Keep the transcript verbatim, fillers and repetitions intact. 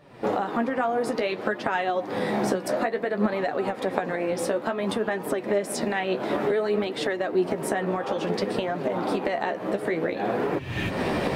one hundred dollars a day per child, so it's quite a bit of money that we have to fundraise. So coming to events like this tonight really make sure that we can send more children to camp and keep it at the free rate.